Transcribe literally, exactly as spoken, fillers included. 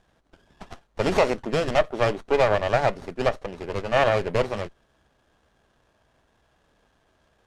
ta lisas, et kui keegi nakkushaigust põdevana lähedase külastamisega regionaalhaigla personal